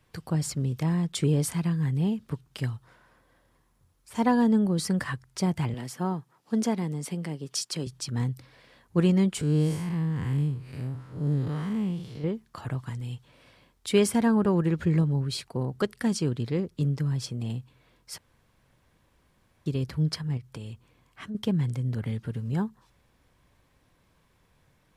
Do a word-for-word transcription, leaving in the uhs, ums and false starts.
듣고 왔습니다. 주의 사랑 안에 묶여. 살아가는 곳은 각자 달라서 혼자라는 생각에 지쳐 있지만 우리는 주의 사랑을 걸어가네. 주의 사랑으로 우리를 불러 모으시고 끝까지 우리를 인도하시네. 일에 동참할 때 함께 만든 노래를 부르며